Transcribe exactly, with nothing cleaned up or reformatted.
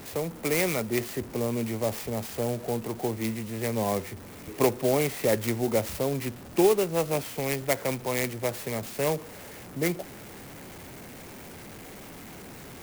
plena desse plano de vacinação contra o covid dezenove. Propõe-se a divulgação de todas as ações da campanha de vacinação, bem como